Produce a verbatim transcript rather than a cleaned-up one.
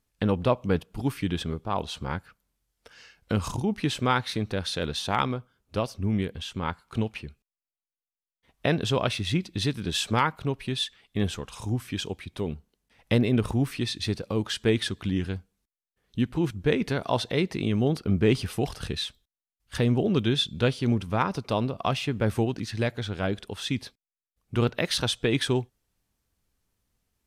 En op dat moment proef je dus een bepaalde smaak. Een groepje smaakzintuigen cellen samen, dat noem je een smaakknopje. En zoals je ziet zitten de smaakknopjes in een soort groefjes op je tong. En in de groefjes zitten ook speekselklieren. Je proeft beter als eten in je mond een beetje vochtig is. Geen wonder dus dat je moet watertanden als je bijvoorbeeld iets lekkers ruikt of ziet. Door het extra speeksel